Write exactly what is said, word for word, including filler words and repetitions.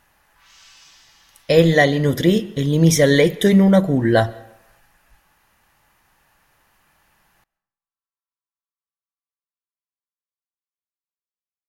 Ella li nutrì e li mise a letto in una culla.